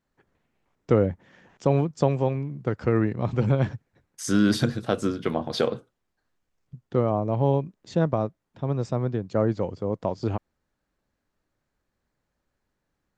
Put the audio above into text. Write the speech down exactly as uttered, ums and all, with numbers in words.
对，中中锋的 Curry 嘛，对不对？是他这就蛮好笑的。对啊，然后现在把他们的三分点交易走之后，导致他